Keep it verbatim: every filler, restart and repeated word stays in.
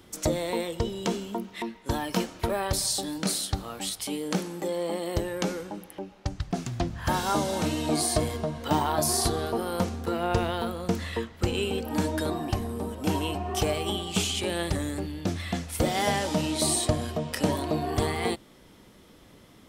Staying like your presence are still in there. How is it possible with no communication? There is a connection.